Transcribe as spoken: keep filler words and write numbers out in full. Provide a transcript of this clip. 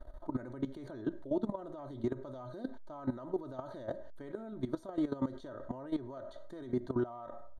நடவடிக்கைகள் போதுமானதாக இருப்பதாக தான் நம்புவதாக பெடரல் விவசாய அமைச்சர் மொரே வாட் தெரிவித்துள்ளார்.